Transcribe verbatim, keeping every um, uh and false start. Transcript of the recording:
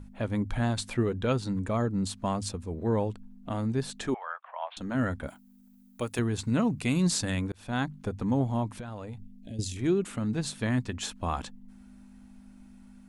having passed through a dozen garden spots of the world on this tour across America. But there is no gainsaying the fact that the Mohawk Valley, as viewed from this vantage spot,